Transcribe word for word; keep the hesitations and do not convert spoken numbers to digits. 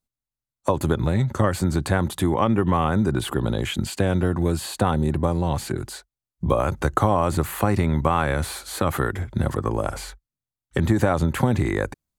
Ultimately, Carson's attempt to undermine the discrimination standard was stymied by lawsuits. But the cause of fighting bias suffered, nevertheless. In two thousand twenty, at